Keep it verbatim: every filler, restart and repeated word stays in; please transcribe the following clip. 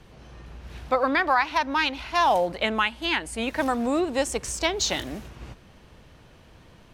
But remember, I have mine held in my hand, so you can remove this extension